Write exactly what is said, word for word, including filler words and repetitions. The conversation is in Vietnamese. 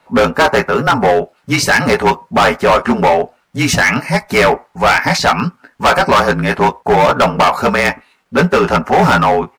đờn ca tài tử Nam Bộ, di sản nghệ thuật bài chòi Trung Bộ, di sản hát chèo và hát sẩm và các loại hình nghệ thuật của đồng bào Khmer đến từ thành phố Hà Nội